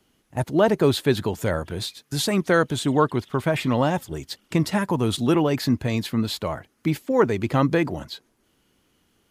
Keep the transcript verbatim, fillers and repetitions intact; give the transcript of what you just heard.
Athletico's physical therapists, the same therapists who work with professional athletes, can tackle those little aches and pains from the start, before they become big ones.